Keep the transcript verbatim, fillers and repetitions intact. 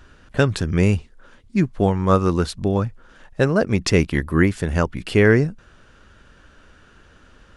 Come to me, you poor motherless boy, and let me take your grief and help you carry it.